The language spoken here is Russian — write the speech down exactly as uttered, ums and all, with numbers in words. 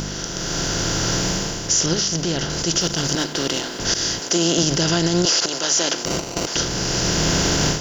Слышь, Сбер, ты че там в натуре? Ты и давай на них не базарь.